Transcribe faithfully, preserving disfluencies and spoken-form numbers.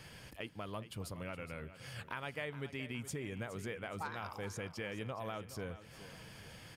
ate my lunch or something, I don't know. And I gave him a D D T, and that was it. That was wow. enough. They said, yeah, you're not allowed to